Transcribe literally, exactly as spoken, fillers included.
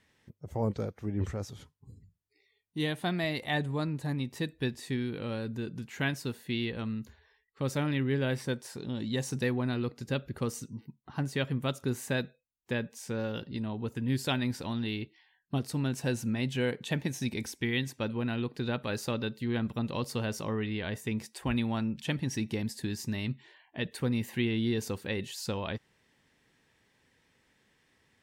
I found that really impressive. Yeah, if I may add one tiny tidbit to uh, the, the transfer fee, um, because I only realized that uh, yesterday when I looked it up, because Hans-Joachim Watzke said that, uh, you know, with the new signings only Mats Hummels has major Champions League experience, but when I looked it up, I saw that Julian Brandt also has already, I think, twenty-one Champions League games to his name at twenty-three years of age. So I